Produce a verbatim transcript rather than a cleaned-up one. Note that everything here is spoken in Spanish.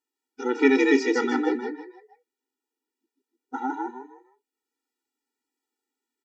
¿Te refieres físicamente? Ajá.